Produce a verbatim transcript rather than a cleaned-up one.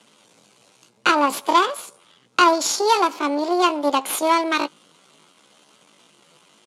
A les tres, eixia la família en direcció al mercat.